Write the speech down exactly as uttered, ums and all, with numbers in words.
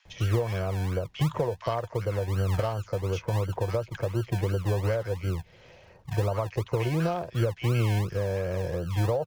Uccisione al piccolo parco della Rimembranza, dove sono ricordati i caduti delle due guerre di, della Val Pecorina, gli alpini eh, di Rocca